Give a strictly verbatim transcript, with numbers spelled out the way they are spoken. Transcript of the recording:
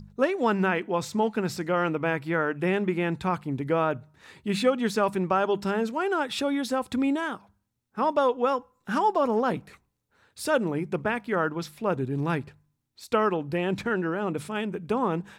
Late one night, while smoking a cigar in the backyard, Dan began talking to God. You showed yourself in Bible times. Why not show yourself to me now? How about, well, how about a light? Suddenly, the backyard was flooded in light. Startled, Dan turned around to find that Dawn